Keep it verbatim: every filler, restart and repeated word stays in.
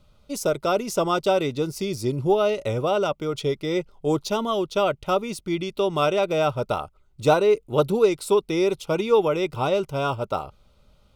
સરકારી સમાચાર એજન્સી ઝિન્હુઆએ અહેવાલ આપ્યો છે કે ઓછામાં ઓછા અઠ્ઠાવીસ પીડિતો માર્યા ગયા હતા, જ્યારે વધુ એકસો તેર છરીઓ વડે ઘાયલ થયા હતા.